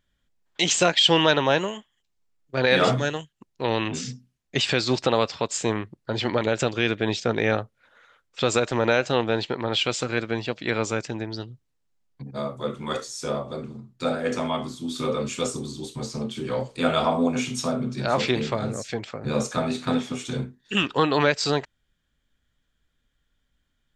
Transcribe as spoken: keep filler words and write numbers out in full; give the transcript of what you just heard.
Ich sag schon meine Meinung, meine ehrliche Ja. Meinung. Und Mhm. ich versuche dann aber trotzdem, wenn ich mit meinen Eltern rede, bin ich dann eher auf der Seite meiner Eltern und wenn ich mit meiner Schwester rede, bin ich auf ihrer Seite in dem Sinne. Ja, weil du möchtest ja, wenn du deine Eltern mal besuchst oder deine Schwester besuchst, möchtest du natürlich auch eher eine harmonische Zeit mit denen Ja, auf jeden verbringen Fall, auf als, jeden Fall. ja, das kann ich, kann ich verstehen. Und um ehrlich zu sein,